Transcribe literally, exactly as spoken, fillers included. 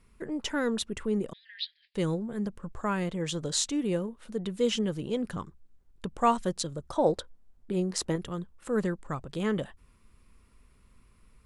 certain terms between the owners of the film and the proprietors of the studio for the division of the income, the profits of the cult being spent on further propaganda.